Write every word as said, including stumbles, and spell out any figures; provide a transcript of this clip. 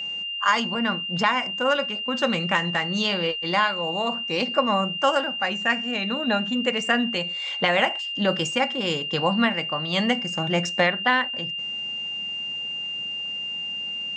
Ay, bueno, ya todo lo que escucho me encanta, nieve, lago, bosque, es como todos los paisajes en uno, qué interesante. La verdad que lo que sea que, que vos me recomiendes, que sos la experta,